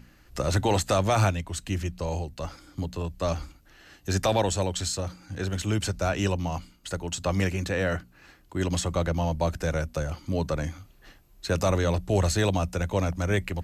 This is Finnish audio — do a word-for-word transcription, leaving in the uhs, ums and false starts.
se kuulostaa vähän niin kuin skifitouhulta, mutta tota, ja sitten avaruusaluksissa esimerkiksi lypsetään ilmaa, sitä kutsutaan milk in the air, kun ilmassa on kaiken maailman bakteereita ja muuta, niin siellä tarvii olla puhdas ilma, että ne koneet mene rikki,